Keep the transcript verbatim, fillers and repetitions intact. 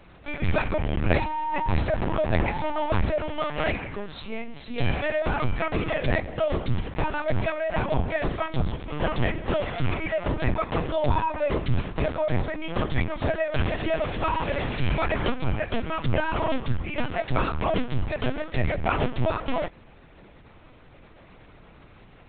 Saco un rey, seguro de que eso no va a ser humano en conciencia. Me dejaron caminar recto cada vez que abre la boca el pan a su fundamento. Y de tu lengua cuando abre, que por ese niño que no celebra que sea los padres. Para que tú estés más bravo, tírate papo, que te mete que estás un guapo.